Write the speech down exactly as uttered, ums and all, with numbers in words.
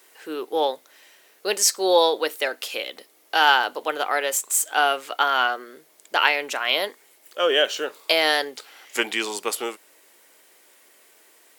who, well, went to school with their kid, uh, but one of the artists of um, The Iron Giant. Oh, yeah, sure. And Vin Diesel's best movie.